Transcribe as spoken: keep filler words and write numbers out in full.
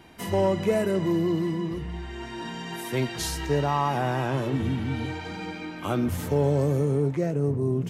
Forgettable thinks that I am unforgettable